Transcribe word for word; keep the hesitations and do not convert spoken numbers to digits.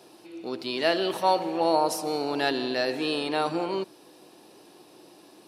قتل الخراصون الذين هم